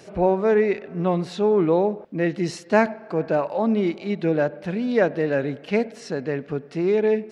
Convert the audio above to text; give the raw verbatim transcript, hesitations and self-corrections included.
poveri non solo nel distacco da ogni idolatria della ricchezza e del potere,